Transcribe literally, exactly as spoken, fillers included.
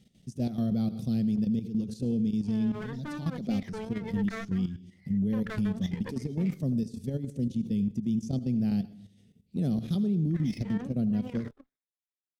that are about climbing that make it look so amazing. And I'll talk about this whole industry and where it came from, because it went from this very fringy thing to being something that, you know, how many movies have been put on Netflix?